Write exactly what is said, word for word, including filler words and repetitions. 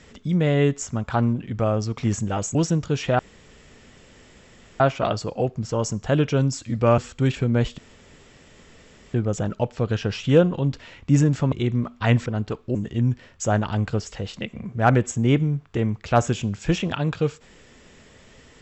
E-Mails, man kann über so schließen lassen, wo sind Recherchen, also Open Source Intelligence, über durchführen möchte, über sein Opfer recherchieren und diese Informationen eben einvernannte in seine Angriffstechniken. Wir haben jetzt neben dem klassischen Phishing-Angriff